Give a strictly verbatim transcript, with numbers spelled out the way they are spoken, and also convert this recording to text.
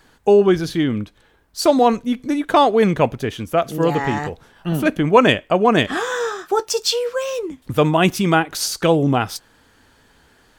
always assumed someone you, you can't win competitions. That's for yeah. other people. Mm. I flipping won it. I won it. What did you win? The Mighty Max Skullmaster.